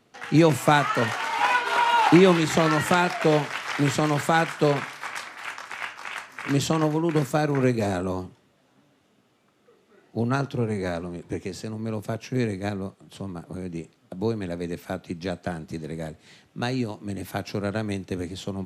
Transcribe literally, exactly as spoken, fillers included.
Io ho fatto, io mi sono fatto, mi sono fatto, mi sono voluto fare un regalo, un altro regalo, perché se non me lo faccio io il regalo, insomma, voglio dire, voi me l'avete fatti già tanti dei regali, ma io me ne faccio raramente perché sono